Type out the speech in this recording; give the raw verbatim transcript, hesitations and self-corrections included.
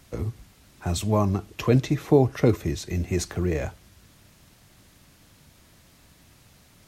has won twenty-four trophies in his career.